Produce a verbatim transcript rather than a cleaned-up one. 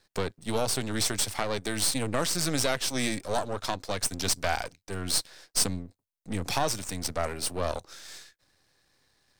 But you also in your research have highlighted there's, you know, narcissism is actually a lot more complex than just bad. There's some, you know, positive things about it as well.